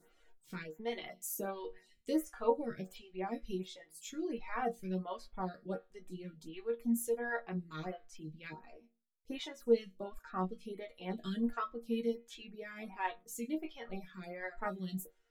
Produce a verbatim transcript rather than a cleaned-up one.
five minutes. So this cohort of T B I patients truly had, for the most part, what the D O D would consider a mild T B I. Patients with both complicated and uncomplicated T B I had significantly higher prevalence